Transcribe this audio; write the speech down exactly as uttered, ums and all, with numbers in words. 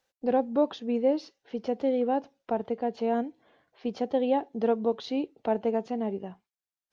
Dropbox bidez fitxategi bat partekatzean, fitxategia Dropboxi partekatzen ari da.